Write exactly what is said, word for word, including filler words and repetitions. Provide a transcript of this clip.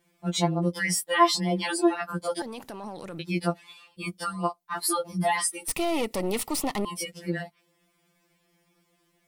očiam, lebo to je strašné, nerozumiem, ako toto niekto mohol urobiť. Je to, je to absolútne drastické, je to nevkusné a necitlivé.